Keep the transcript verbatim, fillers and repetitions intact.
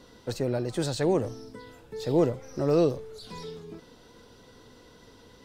Ha sido la lechuza seguro, seguro, no lo dudo.